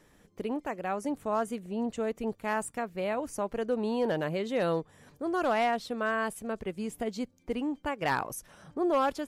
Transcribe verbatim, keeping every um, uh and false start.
trinta graus em Foz e vinte e oito em Cascavel, o sol predomina na região. No noroeste, máxima prevista de trinta graus. No norte,